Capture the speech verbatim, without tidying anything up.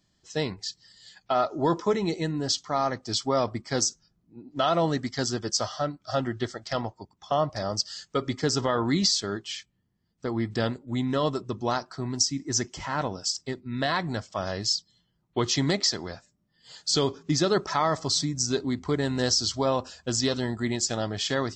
things. Uh, we're putting it in this product as well because not only because of its a hundred different chemical compounds, but because of our research that we've done, we know that the black cumin seed is a catalyst. It magnifies what you mix it with. So these other powerful seeds that we put in this, as well as the other ingredients that I'm going to share with